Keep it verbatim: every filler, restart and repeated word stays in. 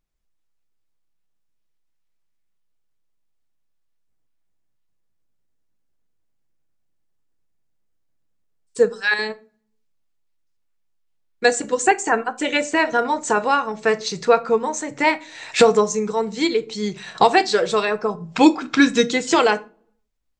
C'est vrai. Bah, c'est pour ça que ça m'intéressait vraiment de savoir, en fait, chez toi, comment c'était, genre dans une grande ville. Et puis, en fait, j'a- j'aurais encore beaucoup plus de questions là.